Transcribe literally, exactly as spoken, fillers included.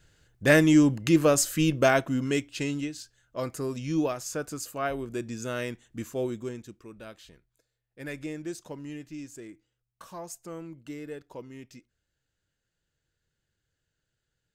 Then you give us feedback, we make changes until you are satisfied with the design before we go into production. And again, this community is a custom gated community.